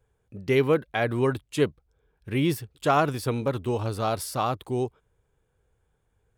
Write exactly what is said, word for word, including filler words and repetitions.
David Edward چپ raise چار دسمبر دو ہزار سات کو